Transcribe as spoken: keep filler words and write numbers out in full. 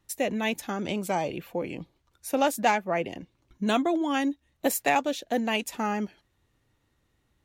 It's that nighttime anxiety for you. So let's dive right in. Number one, establish a nighttime